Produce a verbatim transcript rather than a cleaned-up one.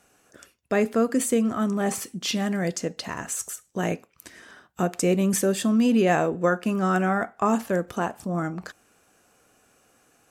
By focusing on less generative tasks like updating social media, working on our author platform,